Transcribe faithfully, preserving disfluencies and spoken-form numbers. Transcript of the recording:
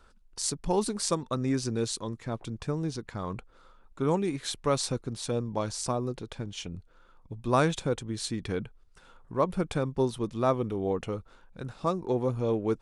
Supposing some uneasiness on Captain Tilney's account could only express her concern by silent attention, obliged her to be seated, rubbed her temples with lavender water, and hung over her with